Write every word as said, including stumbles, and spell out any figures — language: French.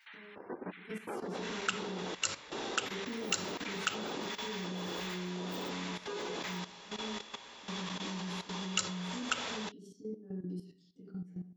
Difficile de se quitter comme ça.